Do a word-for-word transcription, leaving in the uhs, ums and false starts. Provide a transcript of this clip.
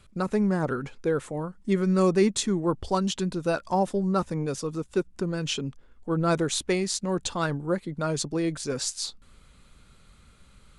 Nothing mattered, therefore, even though they too were plunged into that awful nothingness of the fifth dimension, where neither space nor time recognizably exists.